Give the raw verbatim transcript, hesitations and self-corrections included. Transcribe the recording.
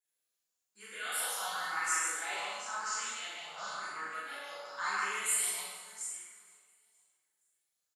You can also find advice for dating, publishing, and employment, or develop ideas and influence